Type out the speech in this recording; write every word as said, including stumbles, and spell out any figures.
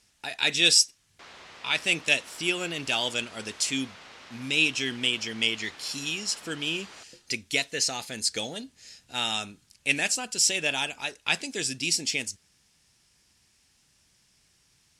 I, I just, I think that Thielen and Dalvin are the two major, major, major keys for me to get this offense going. Um, and that's not to say that I, I, I think there's a decent chance